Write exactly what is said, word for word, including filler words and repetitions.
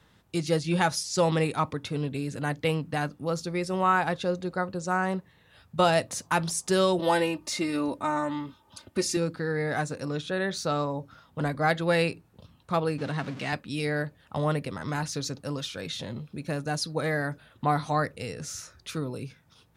it's just you have so many opportunities. And I think that was the reason why I chose to do graphic design. But I'm still wanting to um, pursue a career as an illustrator. So when I graduate, probably going to have a gap year. I want to get my master's in illustration because that's where my heart is, truly.